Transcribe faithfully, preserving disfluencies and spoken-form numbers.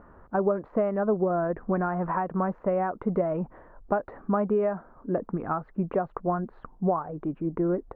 I won't say another word when I have had my say out today, but, my dear, let me ask you just once, why did you do it?